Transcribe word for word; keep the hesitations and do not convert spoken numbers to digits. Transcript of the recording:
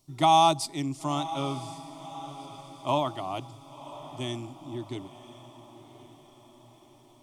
gods in front of our God, then you're good with it.